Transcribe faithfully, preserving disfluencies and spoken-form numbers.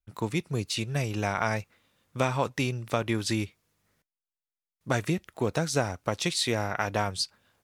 covid mười chín này là ai và họ tin vào điều gì. Bài viết của tác giả Patricia Adams